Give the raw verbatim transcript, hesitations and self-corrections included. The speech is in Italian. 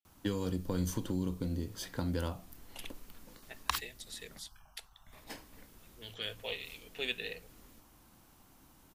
poi in futuro, quindi si cambierà. Eh, senso, senso. Comunque poi, poi vedremo.